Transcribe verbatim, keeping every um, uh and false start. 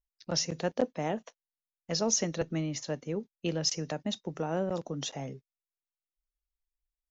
La ciutat de Perth és el centre administratiu i la ciutat més poblada del consell.